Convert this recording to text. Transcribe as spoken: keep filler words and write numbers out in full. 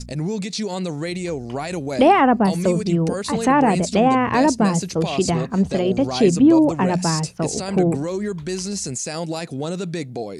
and we'll get you on the radio right away. Ɗaya a raba sau biyu a tara da ɗaya a raba sau shida. Amsar ita ce biyu a raba sau uku. It's time to grow your business and sound like one of the big boys.